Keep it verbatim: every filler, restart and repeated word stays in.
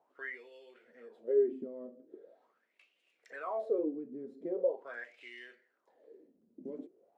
pre-oiled, and it's very sharp. And also with this Kimbo pack here, what